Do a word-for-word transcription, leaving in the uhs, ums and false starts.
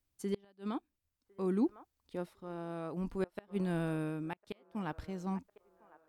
C'est déjà demain, au Loup, qui offre, euh, où on pouvait faire une euh, maquette. On la présente